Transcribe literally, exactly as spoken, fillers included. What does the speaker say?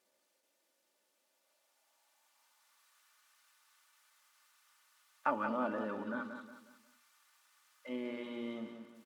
Ah, bueno, dale de una. Eh,